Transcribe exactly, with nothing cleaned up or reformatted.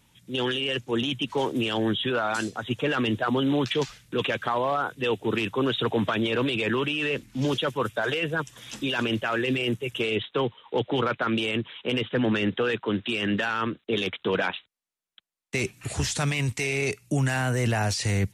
ni a un líder político, ni a un ciudadano. Así que lamentamos mucho lo que acaba de ocurrir con nuestro compañero Miguel Uribe, mucha fortaleza y lamentablemente que esto ocurra también en este momento de contienda electoral. Justamente una de las eh,